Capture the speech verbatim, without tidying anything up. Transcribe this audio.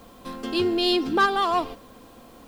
y mis malos